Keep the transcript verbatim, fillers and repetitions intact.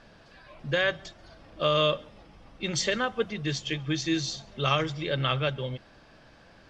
that uh, in Senapati district, which is largely a Naga domain,